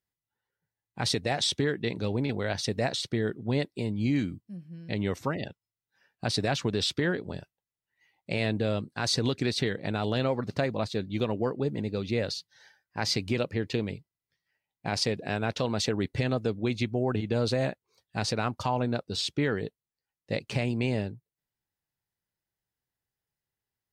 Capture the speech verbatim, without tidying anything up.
I said, that spirit didn't go anywhere. I said, that spirit went in you mm-hmm. and your friend. I said, that's where the spirit went. And um, I said, look at this here. And I leaned over to the table. I said, you going to work with me? And he goes, yes. I said, get up here to me. I said, and I told him, I said, repent of the Ouija board. He does that. I said, I'm calling up the spirit that came in